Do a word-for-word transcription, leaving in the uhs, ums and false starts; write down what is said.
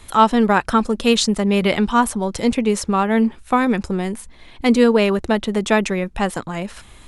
often brought complications and made it impossible to introduce modern farm implements and do away with much of the drudgery of peasant life.